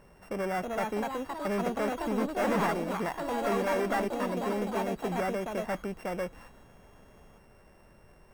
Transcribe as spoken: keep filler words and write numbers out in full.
pero las estadísticas everybody, everybody kind of brings in together to help each other.